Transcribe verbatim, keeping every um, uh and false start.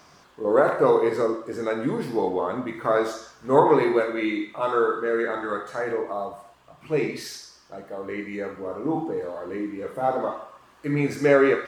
Loreto is, a, is an unusual one because normally when we honor Mary under a title of a place, like Our Lady of Guadalupe or Our Lady of Fatima, it means Mary